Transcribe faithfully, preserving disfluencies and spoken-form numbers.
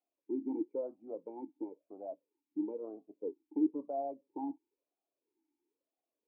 we're going to charge you a bag tax for that. You might want to put paper bags, plastic